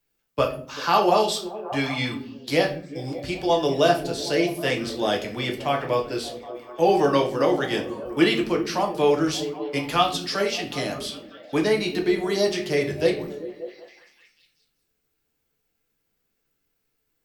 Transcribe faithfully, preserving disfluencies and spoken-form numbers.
But how else do you get people on the left to say things like, and we have talked about this over and over and over again, we need to put Trump voters in concentration camps when they need to be re-educated. They